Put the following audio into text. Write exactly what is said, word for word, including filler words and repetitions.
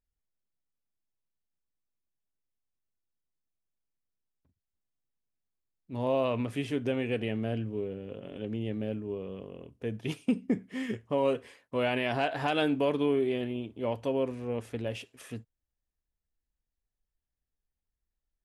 ما هو ما فيش قدامي غير يامال ولامين يامال وبيدري. هو هو يعني ها- هالاند برضو يعني يعتبر في العش... في